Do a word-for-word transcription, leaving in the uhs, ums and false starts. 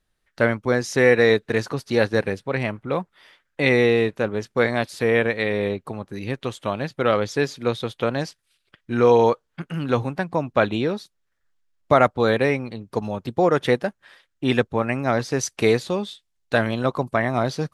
También pueden ser eh, tres costillas de res, por ejemplo. Eh, tal vez pueden hacer, eh, como te dije, tostones, pero a veces los tostones lo, lo juntan con palillos para poder en, en como tipo brocheta y le ponen a veces quesos, también lo acompañan a veces